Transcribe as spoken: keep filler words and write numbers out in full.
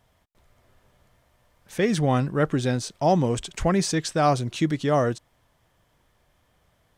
Phase one represents almost twenty-six thousand cubic yards